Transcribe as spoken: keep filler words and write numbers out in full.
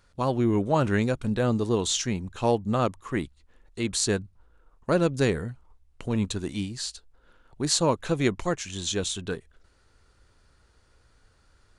While we were wandering up and down the little stream called Knob Creek, Abe said, "Right up there," pointing to the east, "we saw a covey of partridges yesterday."